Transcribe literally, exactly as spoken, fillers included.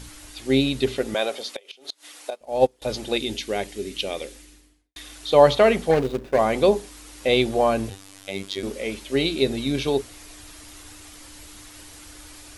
three different manifestations that all pleasantly interact with each other. So our starting point is a triangle, A one, A two, A three, in the usual